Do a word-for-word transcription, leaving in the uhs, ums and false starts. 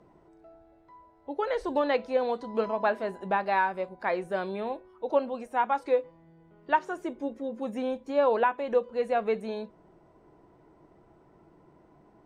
Ou connaissez sou gonne qui remont tout bon pour pas faire bagarre avec ou kaizam yon, ou connaissez pour qui ça parce que l'absence pour pour pour dignité ou la paix de préserver dignité.